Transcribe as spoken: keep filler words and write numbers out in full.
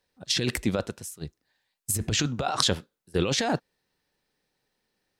של כתיבת התסריט. זה פשוט בא, עכשיו, זה לא שאת